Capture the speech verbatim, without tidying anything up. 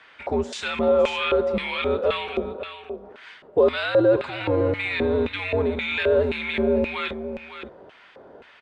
ملك السماوات والأرض وما لكم من دون الله من ولي